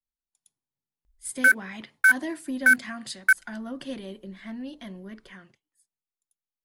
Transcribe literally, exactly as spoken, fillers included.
Statewide, other Freedom Townships are located in Henry and Wood counties.